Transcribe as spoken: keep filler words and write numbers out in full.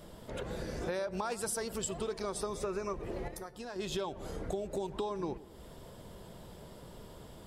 É, mais essa infraestrutura que nós estamos fazendo aqui na região, com o contorno